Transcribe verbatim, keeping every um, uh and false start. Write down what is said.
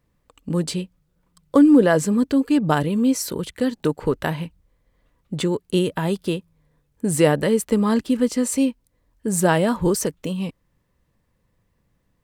مجھے ان ملازمتوں کے بارے میں سوچ کر دکھ ہوتا ہے جو اے آئی کے زیادہ استعمال کی وجہ سے ضائع ہو سکتی ہیں۔